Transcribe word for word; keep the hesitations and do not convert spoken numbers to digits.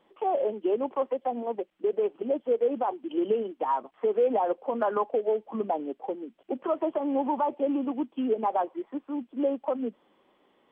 engena uProfessor Ncube bebevele sebeyibambilele indaba sebelalo khona lokho kokukhuluma ngecommittee. uProfessor Ncube batshelile ukuthi yena akazisisi ukuthi le committee